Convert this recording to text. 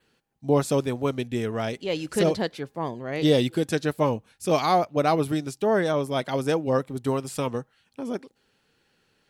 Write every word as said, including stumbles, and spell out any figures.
more so than women did, right? Yeah, you couldn't so, touch your phone, right? Yeah, you couldn't touch your phone. So I, when I was reading the story, I was like, I was at work. It was during the summer. I was like,